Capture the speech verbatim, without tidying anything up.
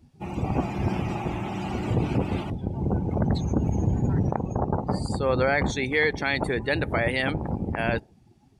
So they're actually here trying to identify him as